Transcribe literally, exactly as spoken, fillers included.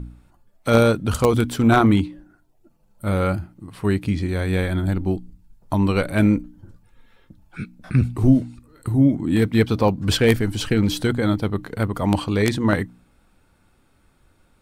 Uh, de grote tsunami uh, voor je kiezen. Ja, jij en een heleboel anderen. En hoe, hoe je, hebt, je hebt het al beschreven in verschillende stukken en dat heb ik, heb ik allemaal gelezen, maar ik